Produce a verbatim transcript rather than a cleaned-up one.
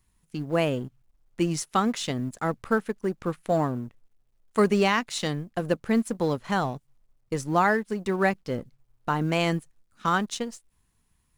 way, these functions are perfectly performed, for the action of the principle of health is largely directed by man's conscious